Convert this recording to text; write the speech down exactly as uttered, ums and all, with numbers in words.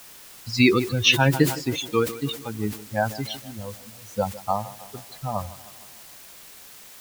Sie unterscheidet sich deutlich von den persischen Lauten Sa, Ta und Ta.